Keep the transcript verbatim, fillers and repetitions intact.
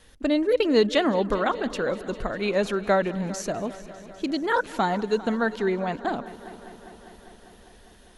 But in reading the general barometer of the party as regarded himself, he did not find that the mercury went up.